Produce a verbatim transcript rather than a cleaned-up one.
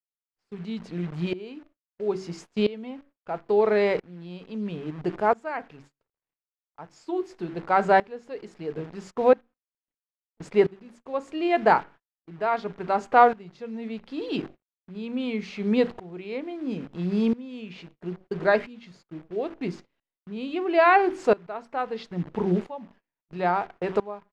судить людей по системе, которая не имеет доказательств. Отсутствует доказательства исследовательского, исследовательского следа. И даже предоставленные черновики, не имеющие метку времени и не имеющие криптографическую подпись, не являются достаточным пруфом для этого